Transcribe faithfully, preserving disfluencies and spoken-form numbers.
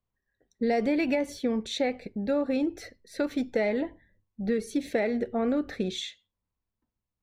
La délégation tchèque Dorint Sofitel de Seefeld en Autriche.